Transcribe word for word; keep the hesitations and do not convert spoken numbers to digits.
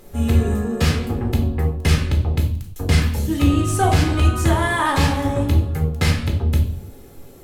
Please hold me tight.